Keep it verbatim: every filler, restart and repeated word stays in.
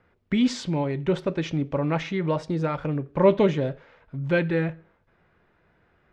Písmo je dostatečný pro naši vlastní záchranu, protože vede